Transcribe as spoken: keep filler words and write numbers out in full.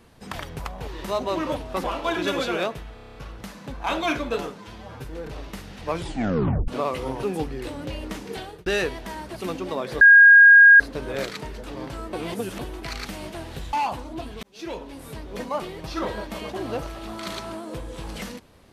한번 가서 드셔보실래요? 안 걸릴 겁니다, 저는. 맛있어요. 아, 어떤 고기? 네, 했으면 좀 더 맛있었을 텐데. 아, 이거 한번 줄까? 아! 싫어! 이것만? 싫어! 좋은데?